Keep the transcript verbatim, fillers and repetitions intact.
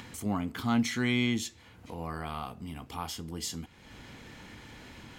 foreign countries or, uh, you know, possibly some